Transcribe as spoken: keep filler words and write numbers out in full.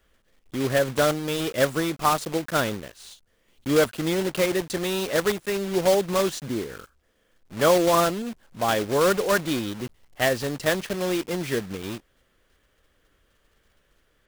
You have done me every possible kindness. You have communicated to me everything you hold most dear. No one, by word or deed, has intentionally injured me.